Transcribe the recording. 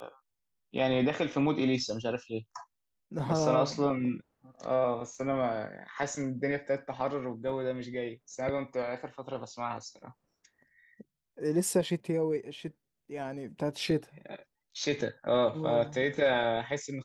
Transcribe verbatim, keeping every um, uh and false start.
يعني داخل في مود اليسا، مش عارف ليه. بس انا اه. اصلا اه بس انا ما- حاسس ان الدنيا ابتدت تحرر والجو ده مش جاي، بس انا كنت اخر فتره بسمعها الصراحه. لسه شتوي شت، يعني بتاعت الشتاء. شتاء اه اه. فابتديت احس ان